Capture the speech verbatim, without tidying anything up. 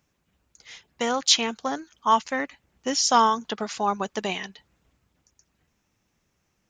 Bill Champlin offered this song to perform with the band.